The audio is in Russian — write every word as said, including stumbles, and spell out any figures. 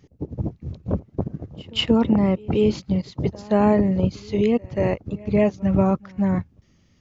черная песня специальный света и грязного окна